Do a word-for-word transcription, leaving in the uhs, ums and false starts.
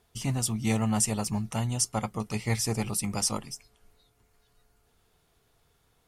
Los indígenas huyeron hacia las montañas para protegerse de los invasores.